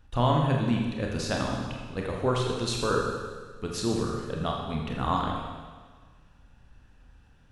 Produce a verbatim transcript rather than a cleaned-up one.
Tom had leaped at the sound, like a horse at the spur, but Silver had not winked an eye.